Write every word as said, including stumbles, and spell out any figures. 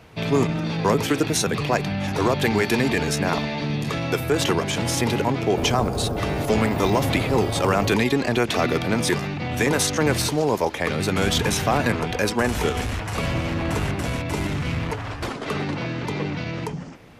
Plume broke through the Pacific Plate, erupting where Dunedin is now. The first eruption centred on Port Chalmers, forming the lofty hills around Dunedin and Otago Peninsula. Then a string of smaller volcanoes emerged as far inland as Ranfurly.